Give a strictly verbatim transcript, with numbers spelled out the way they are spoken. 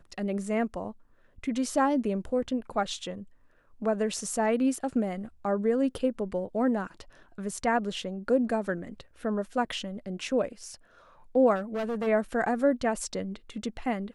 an example, to decide the important question whether societies of men are really capable or not of establishing good government from reflection and choice, or whether they are forever destined to depend